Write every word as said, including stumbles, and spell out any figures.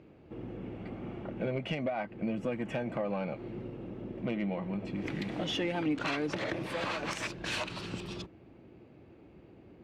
And then we came back, and there's like a ten car lineup. Maybe more. One, two, three. I'll show you how many cars are in front of us.